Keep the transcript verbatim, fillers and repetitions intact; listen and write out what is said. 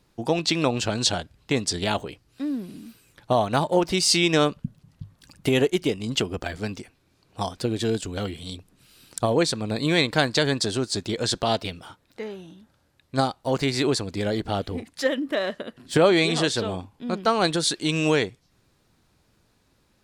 股工、金融、传产、电子压回，嗯，哦，然后 O T C 呢跌了 一点零九 个百分点，哦，这个就是主要原因，哦，为什么呢？因为你看加权指数只跌二十八点嘛，对，那 O T C 为什么跌到 百分之一 多？真的，主要原因是什么？嗯、那当然就是因为